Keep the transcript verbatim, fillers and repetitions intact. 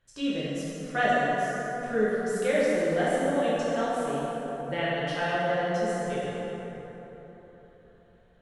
Stephen's presence proved scarcely less annoying to Elsie than the child had anticipated.